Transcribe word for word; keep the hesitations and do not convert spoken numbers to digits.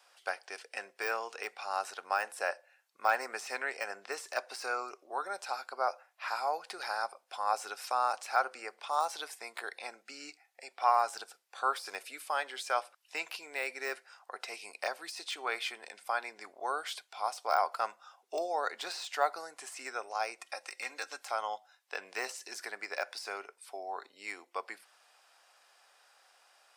perspective and build a positive mindset. My name is Henry, and in this episode, we're going to talk about how to have positive thoughts, how to be a positive thinker, and be a positive person. If you find yourself thinking negative or taking every situation and finding the worst possible outcome, or just struggling to see the light at the end of the tunnel, then this is going to be the episode for you. But before